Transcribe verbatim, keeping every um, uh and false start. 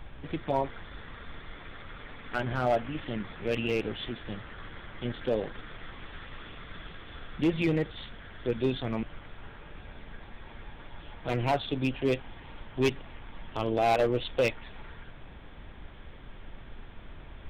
pump, and have a decent radiator system installed. These units produce an and has to be treated with a lot of respect.